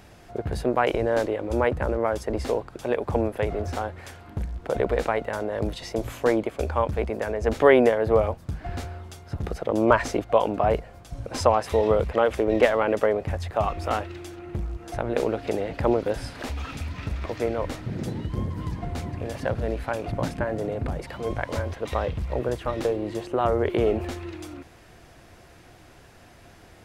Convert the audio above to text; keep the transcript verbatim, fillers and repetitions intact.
We put some bait in earlier. My mate down the road said he saw a little common feeding, so put a little bit of bait down there, and we've just seen three different carp feeding down there. There's a bream there as well. So I put on a massive bottom bait, a size four rook, and hopefully we can get around the bream and catch a carp. So let's have a little look in here. Come with us. Probably not giving ourselves any thanks by standing here, but he's coming back round to the bait. What I'm going to try and do is just lower it in